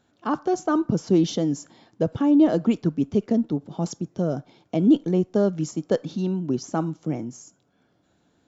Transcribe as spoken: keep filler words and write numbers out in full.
After some persuasions, the pioneer agreed to be taken to hospital and Nick later visited him with some friends